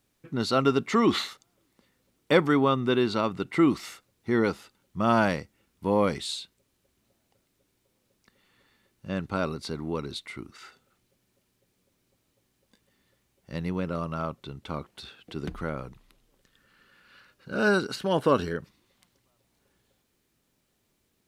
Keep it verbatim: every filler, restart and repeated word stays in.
witness unto the truth. Everyone that is of the truth heareth my voice. And Pilate said, What is truth? And he went on out and talked to the crowd. Uh, a small thought here.